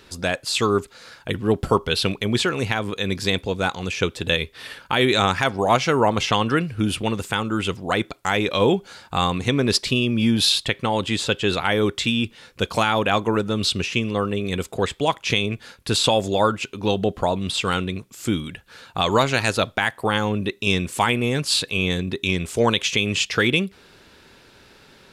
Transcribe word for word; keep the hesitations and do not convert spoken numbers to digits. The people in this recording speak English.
that serve a real purpose. And, and we certainly have an example of that on the show today. I uh, have Raja Ramachandran, who's one of the founders of Ripe dot i o. Um, him and his team use technologies such as IoT, the cloud, algorithms, machine learning, and of course blockchain to solve large global problems surrounding food. Uh, Raja has a background in finance and in foreign exchange trading.